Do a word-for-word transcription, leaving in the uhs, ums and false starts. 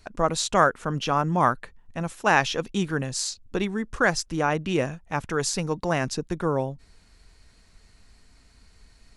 brought a start from John Mark and a flash of eagerness, but he repressed the idea after a single glance at the girl.